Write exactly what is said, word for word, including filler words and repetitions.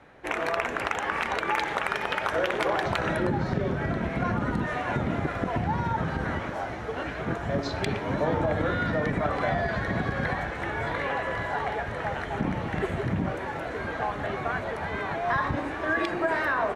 And speed, hold over, so we come back. After three rounds.